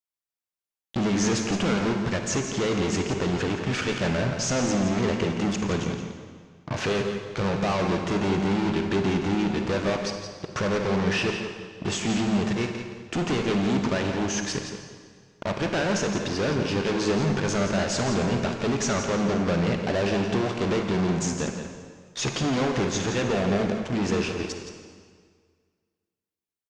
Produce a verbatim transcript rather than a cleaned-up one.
Il existe tout un lot de pratiques qui aident les équipes à livrer plus fréquemment sans diminuer la qualité du produit. En fait, quand on parle de T D D, de B D D, de DevOps, de Product Ownership, de suivi métrique, tout est relié pour arriver au succès. En préparant cet épisode, j'ai revisionné une présentation donnée par Félix-Antoine Bourbonnais à l'Agile Tour Québec deux mille dix-neuf. Ce qui note est du vrai bon nom pour tous les agilistes.